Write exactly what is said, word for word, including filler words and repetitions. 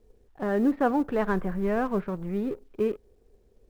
Euh, nous savons que l'air intérieur aujourd'hui est